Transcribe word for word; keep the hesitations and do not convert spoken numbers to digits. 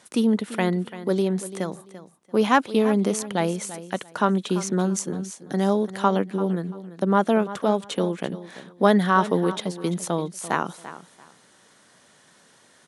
esteemed friend William Still. We have here in this place, at Comegys Munson's, an old coloured woman, the mother of twelve children, one half of which has been sold south.